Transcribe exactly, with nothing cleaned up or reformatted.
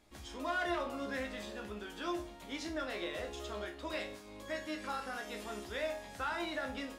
주말에 업로드해주시는 분들 중 이십 명에게 추첨을 통해 패티 타와타나키 선수의 사인이 담긴